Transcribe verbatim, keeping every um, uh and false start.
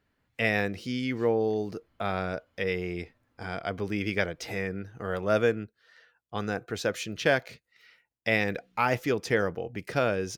and he rolled uh, a, uh, I believe he got a ten or eleven on that perception check. And I feel terrible because